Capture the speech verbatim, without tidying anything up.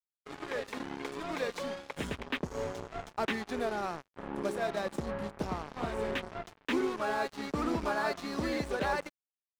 Abijinana, Masada Chipita, Guru Marachi, Guru Marachi, we so that